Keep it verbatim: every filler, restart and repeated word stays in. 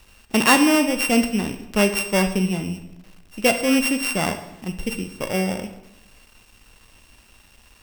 An admirable sentiment breaks forth in him, forgetfulness of self and pity for all.